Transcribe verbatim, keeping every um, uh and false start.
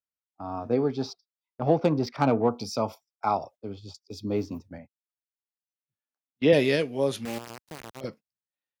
Uh, they were just the whole thing just kinda worked itself out. It was just it's amazing to me. Yeah, yeah, it was, man.